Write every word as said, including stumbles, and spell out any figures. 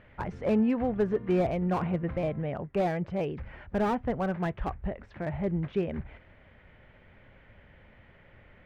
and you will visit there and not have a bad meal, guaranteed. But I think one of my top picks for a hidden gem